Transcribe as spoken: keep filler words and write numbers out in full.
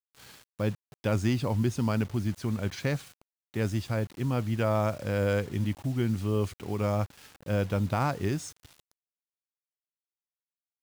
weil da sehe ich auch ein bisschen meine Position als Chef, der sich halt immer wieder äh, in die Kugeln wirft oder äh, dann da ist.